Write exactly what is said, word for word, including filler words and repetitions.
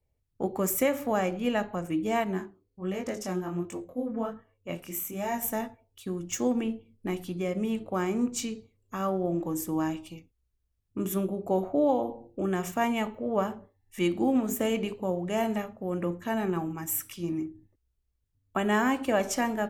Ukosefu wa ajira kwa vijana huleta changamoto kubwa ya kisiasa, kiuchumi na kijamii kwa nchi au uongozi wake. Mzunguko huo unafanya kuwa vigumu zaidi kwa Uganda kuondokana na umaskini. Wanawake wachanga